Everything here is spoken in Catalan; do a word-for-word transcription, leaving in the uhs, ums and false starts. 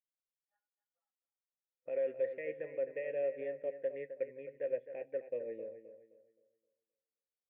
Però els vaixells amb bandera havien obtenit permís de rescat del pavelló.